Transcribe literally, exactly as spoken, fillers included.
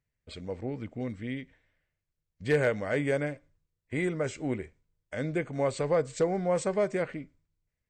بس المفروض يكون في جهة معينة هي المسؤولة. عندك مواصفات، تسوون مواصفات يا أخي،